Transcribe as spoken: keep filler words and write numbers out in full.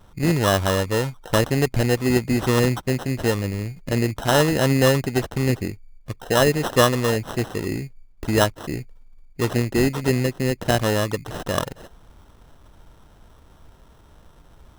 Meanwhile, however, quite independently of these arrangements in Germany, and entirely unknown to this committee, a quiet astronomer in Sicily, Piazzi, was engaged in making a catalogue of the stars.